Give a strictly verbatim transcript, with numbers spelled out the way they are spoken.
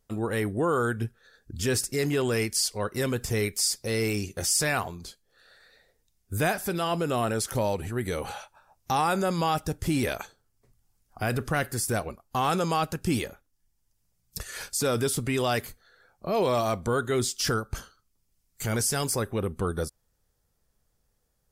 where a word just emulates or imitates a, a sound. That phenomenon is called, here we go, onomatopoeia. I had to practice that one. Onomatopoeia. So this would be like, oh, a bird goes chirp. Kind of sounds like what a bird does.